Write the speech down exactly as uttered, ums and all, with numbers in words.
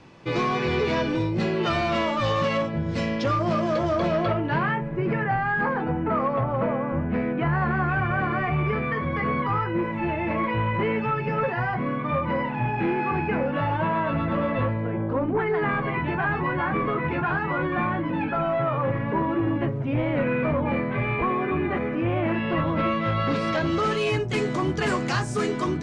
Encontré el ocaso, encontré